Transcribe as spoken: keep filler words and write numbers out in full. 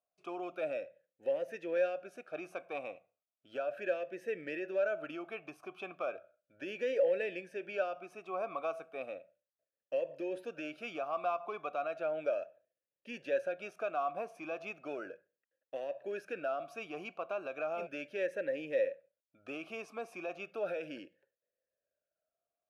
Store होते हैं, वहां से जो है आप इसे खरीद सकते हैं, या फिर आप इसे मेरे द्वारा वीडियो के डिस्क्रिप्शन पर दी गई ऑनलाइन लिंक से भी आप इसे जो है मंगा सकते हैं। अब दोस्तों देखिए, यहाँ मैं आपको ये बताना चाहूंगा कि जैसा कि इसका नाम है शिलाजीत गोल्ड, आपको इसके नाम से यही पता लग रहा है, देखिए ऐसा नहीं है। देखिए इसमें शिलाजीत तो है ही,